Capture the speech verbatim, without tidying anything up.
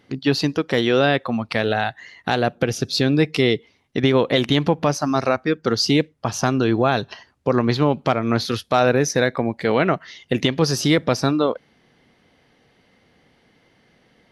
yo siento que ayuda como que a la, a la percepción de que, digo, el tiempo pasa más rápido, pero sigue pasando igual. Por lo mismo, para nuestros padres era como que, bueno, el tiempo se sigue pasando